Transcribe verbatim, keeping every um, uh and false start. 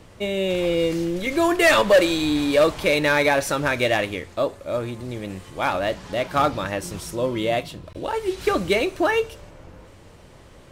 And you're going down, buddy. Okay, now I gotta somehow get out of here. Oh, oh, he didn't even. Wow, that that Kog'Maw has some slow reaction. Why did he kill Gangplank?